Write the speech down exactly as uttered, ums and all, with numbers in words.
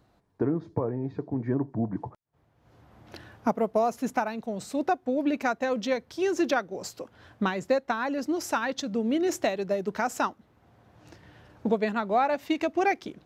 Transparência com dinheiro público. A proposta estará em consulta pública até o dia quinze de agosto. Mais detalhes no site do Ministério da Educação. O governo agora fica por aqui.